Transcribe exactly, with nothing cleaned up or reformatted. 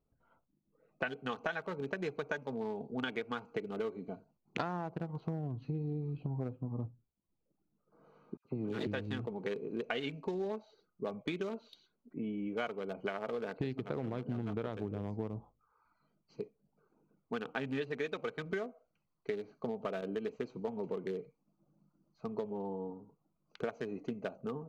Están, no, están las cosas que están y después están como una que es más tecnológica. Ah, tenés razón, sí, yo me acuerdo, yo me acuerdo. Sí, ahí está lleno como que hay incubos, vampiros y gárgolas. Las gárgolas sí, que, que está como, hay como un Drácula, me acuerdo. Sí. Bueno, hay un nivel secreto, por ejemplo, que es como para el D L C, supongo, porque son como clases distintas, ¿no?